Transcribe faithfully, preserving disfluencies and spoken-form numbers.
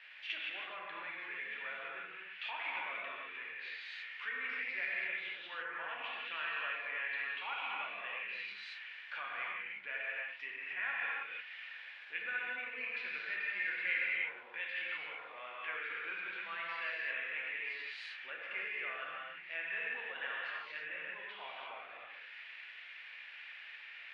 Just work on doing things rather than talking about doing things. Previous executives were admonished at times by fans for talking about things coming that didn't happen. There's not many leaks in the Penske entertainment world, Penske Corp. Uh, there's a business mindset, and I think it's let's get it done, and then we'll announce it, and then we'll talk about it.